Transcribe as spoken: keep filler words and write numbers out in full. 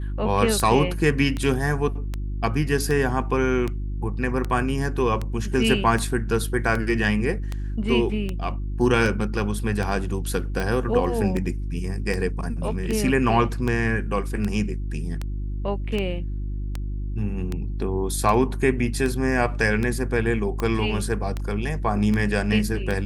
और okay okay. South के बीच जो है वो, अभी जैसे यहाँ पर घुटने भर पानी है, तो अब मुश्किल जी से पांच फीट दस फीट आगे जाएंगे जी तो जी। अब पूरा मतलब उसमें जहाज डूब सकता है, और ओ। डॉल्फिन भी दिखती हैं गहरे पानी में, ओके इसीलिए ओके। नॉर्थ में डॉल्फिन नहीं दिखती हैं। ओके। हम्म तो साउथ के बीचेस में आप तैरने से पहले लोकल लोगों जी से बात कर लें, पानी में जी जाने से जी। पहले